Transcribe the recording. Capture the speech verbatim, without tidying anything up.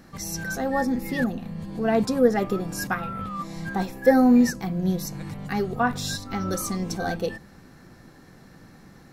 because I wasn't feeling it. What I do is I get inspired by films and music. I watch and listen till I get